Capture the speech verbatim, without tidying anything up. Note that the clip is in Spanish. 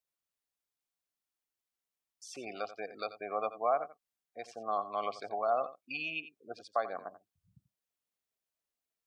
Sí, los de, los de God of War, ese no, no los he jugado. Y los Spider-Man.